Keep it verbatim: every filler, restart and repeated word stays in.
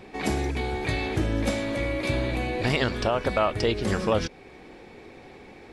Man, talk about taking your flush